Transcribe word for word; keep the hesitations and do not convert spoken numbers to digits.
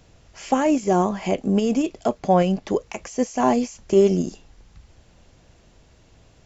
Faizal had made it a point to exercise daily.